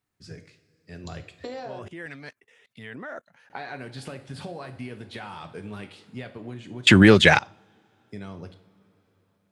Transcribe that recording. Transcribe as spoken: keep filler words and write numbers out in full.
music and like, yeah. well, here in America, here in America, I, I don't know, just like this whole idea of the job and like, yeah, but what's, what's your real job? You know, like